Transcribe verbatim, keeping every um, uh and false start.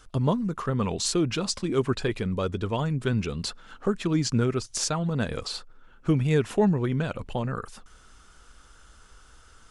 Among the criminals so justly overtaken by the divine vengeance, Hercules noticed Salmoneus, whom he had formerly met upon earth.